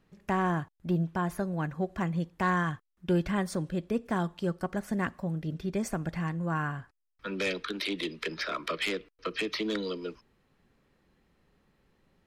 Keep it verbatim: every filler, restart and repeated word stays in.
เฮกตาร์ดินป่าสงวน หกพัน เฮกตาร์โดยท่านสมเพชรได้กล่าวเกี่ยวกับลักษณะของดินที่ได้สัมปทานว่ามันแบ่งพื้นที่ดินเป็นสามประเภทประเภทที่หนึ่งมัน